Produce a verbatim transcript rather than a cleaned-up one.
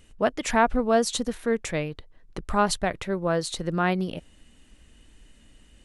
What the trapper was to the fur trade, the prospector was to the mining